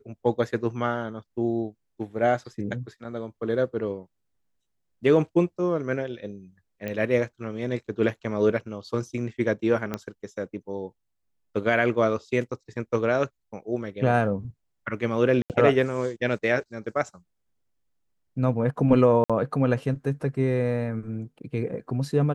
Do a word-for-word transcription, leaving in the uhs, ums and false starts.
un poco hacia tus manos, tu, tus brazos, si estás Sí. cocinando con polera, pero llega un punto, al menos en, en- en el área de gastronomía, en el que tú las quemaduras no son significativas, a no ser que sea tipo tocar algo a doscientos trescientos grados, como, uh, me quemé. Claro, Pero quemaduras ligeras claro. ya no, ya no te, ha- no te pasan. No, pues es como lo, es como la gente esta que, mm, que, que- ¿cómo se llama